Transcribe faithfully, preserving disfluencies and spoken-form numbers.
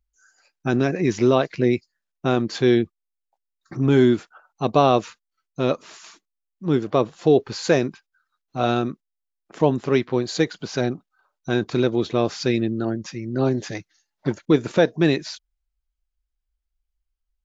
and that is likely um, to move above uh, move above four percent um, from three point six percent and to levels last seen in nineteen ninety. With, with the Fed minutes